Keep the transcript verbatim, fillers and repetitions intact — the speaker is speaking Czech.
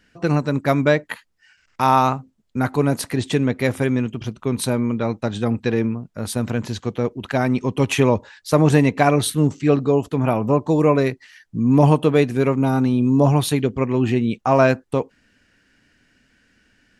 tenhle ten comeback a nakonec Christian McCaffrey minutu před koncem dal touchdown, kterým San Francisco to utkání otočilo. Samozřejmě Carlsonův field goal v tom hrál velkou roli, mohlo to být vyrovnaný, mohlo se jít do prodloužení, ale to